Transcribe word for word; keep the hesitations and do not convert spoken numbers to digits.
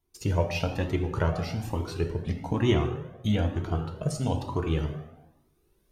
ist die Hauptstadt der Demokratischen Volksrepublik Korea, eher bekannt als Nordkorea.